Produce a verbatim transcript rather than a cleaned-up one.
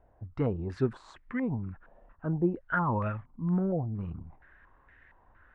days of spring, and the hour morning.